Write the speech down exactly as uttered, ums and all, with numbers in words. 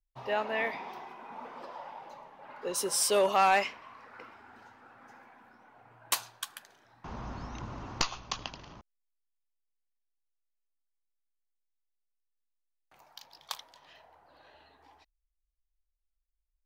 down there. This is so high.